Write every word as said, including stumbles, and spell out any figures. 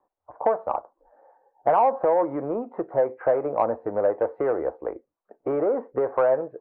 Of course not. And also, you need to take trading on a simulator seriously. It is different